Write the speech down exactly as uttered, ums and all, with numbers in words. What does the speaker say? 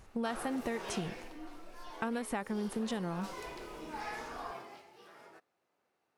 Lesson thirteen. On the Sacraments in general.